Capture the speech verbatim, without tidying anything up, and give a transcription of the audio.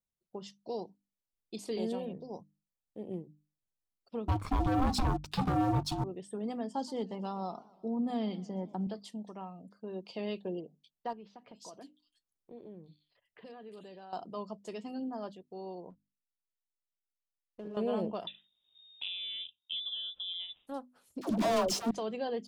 있고 싶고, 있을 음, 예정이고, 음, 음. 그러게 다시 어떻게 변할지 모르겠어. 왜냐면 사실 내가 오늘 이제 남자친구랑 그 계획을 짜기 시작했거든? 음, 음. 그래가지고 내가 너 갑자기 생각나가지고 연락을 한 음. 거야. 아, 어, 진짜 어디 가야 될지